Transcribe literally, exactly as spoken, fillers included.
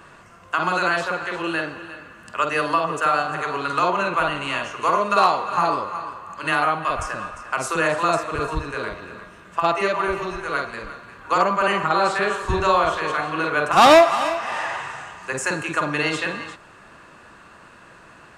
আমাদের আয়েশাকে বললেন রাদিয়াল্লাহু তাআলা থেকে বললেন লবণের পানি নিয়ে আসো, গরম দাও, ভালো। উনি আরাম পাচ্ছেন আর সূরা ইখলাস পড়ে ফু দিতে লাগলেন, ফাতিহা পড়ে ফু দিতে লাগলেন। গরম পানি ঢালা শেষ, ফু দেওয়া শেষ, আঙ্গুলের ব্যথা। দেখছেন কি কম্বিনেশন।